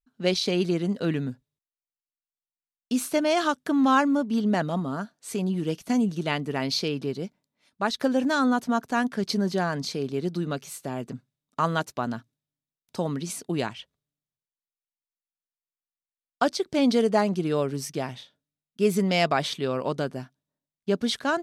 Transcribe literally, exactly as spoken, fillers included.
ve şeylerin ölümü. İstemeye hakkım var mı bilmem ama seni yürekten ilgilendiren şeyleri, başkalarına anlatmaktan kaçınacağın şeyleri duymak isterdim. Anlat bana. Tomris Uyar. Açık pencereden giriyor rüzgar. Gezinmeye başlıyor odada. Yapışkan